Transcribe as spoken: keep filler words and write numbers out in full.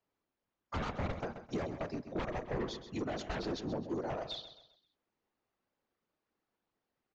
A la porta hi ha un petit guardapols i unes bases motllurades.